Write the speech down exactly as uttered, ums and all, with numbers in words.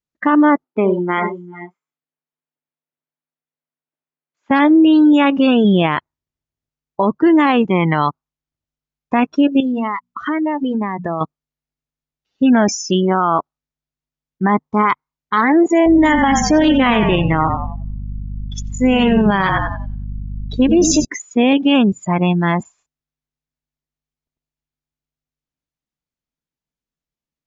構っています。山林や原野、屋外での焚き火や花火など、火の使用、また安全な場所以外での喫煙は厳しく制限されます。